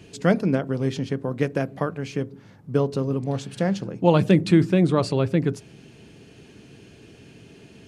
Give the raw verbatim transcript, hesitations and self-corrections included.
strengthen that relationship or get that partnership built a little more substantially? Well, I think two things, Russell. I think it's